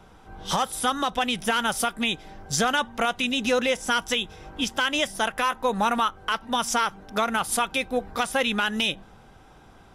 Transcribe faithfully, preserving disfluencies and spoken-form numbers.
हदसम्म पनि जान सक्ने जनप्रतिनिधिहरूले साँच्चै स्थानीय सरकारको मर्म आत्मसात गर्न सकेको कसरी मान्ने?